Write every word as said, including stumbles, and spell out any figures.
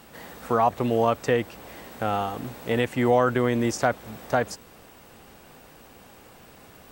for optimal uptake. Um, and if you are doing these type, types